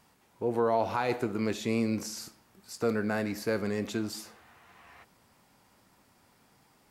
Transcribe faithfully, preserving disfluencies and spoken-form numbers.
Overall height of the machine's just under ninety-seven inches.